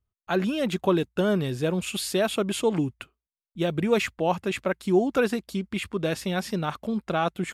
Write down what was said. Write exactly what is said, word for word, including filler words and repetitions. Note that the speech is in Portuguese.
A linha de coletâneas era um sucesso absoluto e abriu as portas para que outras equipes pudessem assinar contratos